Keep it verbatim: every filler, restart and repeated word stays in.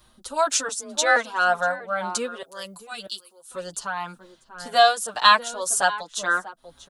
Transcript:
The tortures endured, however, were indubitably quite equal for the time to those of actual sepulture,